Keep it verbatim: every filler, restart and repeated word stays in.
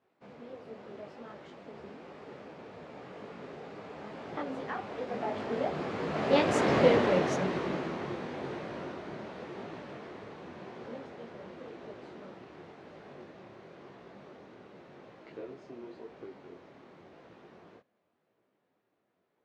Wie sind die das Magische für Sie? Haben Sie auch Ihre Beispiele? Jetzt Bill Brixton. Grenzenloser Vögel.